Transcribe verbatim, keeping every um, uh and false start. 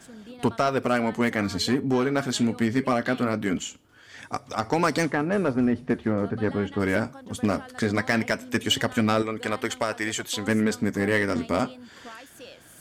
το τάδε πράγμα που έκανες εσύ μπορεί να χρησιμοποιηθεί παρακάτω εναντίον σου. Ακόμα και αν κανένας δεν έχει τέτοιο, τέτοια προϊστορία, ώστε να, ξέρεις, να κάνει κάτι τέτοιο σε κάποιον άλλον και να το έχεις παρατηρήσει ότι συμβαίνει μέσα στην εταιρεία κτλ.